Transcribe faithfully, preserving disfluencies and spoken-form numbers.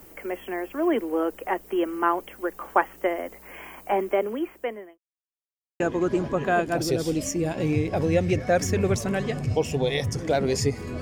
commissioners really look at the amount requested, and then we spend an ¿Queda poco tiempo acá a cargo de la policía? Eh, ¿Ha podido ambientarse en lo personal ya? Por supuesto, claro que sí.